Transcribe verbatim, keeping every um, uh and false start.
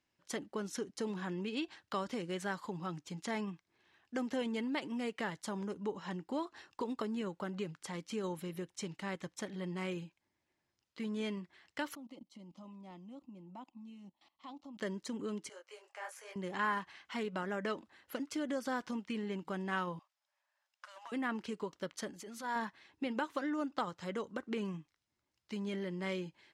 trận quân sự Trung Hàn-Mỹ có thể gây ra khủng hoảng chiến tranh. Đồng thời nhấn mạnh ngay cả trong nội bộ Hàn Quốc cũng có nhiều quan điểm trái chiều về việc triển khai tập trận lần này. Tuy nhiên, các phương tiện truyền thông nhà nước miền Bắc như hãng thông tấn Trung ương Triều Tiên K C N A hay Báo Lao động vẫn chưa đưa ra thông tin liên quan nào. Cứ mỗi năm khi cuộc tập trận diễn ra, miền Bắc vẫn luôn tỏ thái độ bất bình. Tuy nhiên lần này,